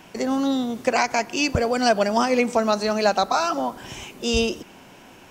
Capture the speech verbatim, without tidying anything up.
Tiene un crack aquí, pero bueno, le ponemos ahí la información y la tapamos. Y